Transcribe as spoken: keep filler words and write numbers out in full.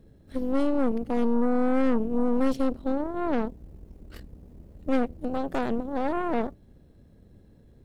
มันไม่เหมือนกันนะมึงไม่ใช่พ่อมึงต้องการพ่อ